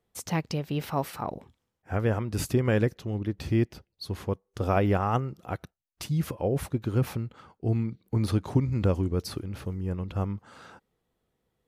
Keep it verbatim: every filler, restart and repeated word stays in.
Tag der W V V. Ja, wir haben das Thema Elektromobilität so vor drei Jahren aktiv aufgegriffen, um unsere Kunden darüber zu informieren und haben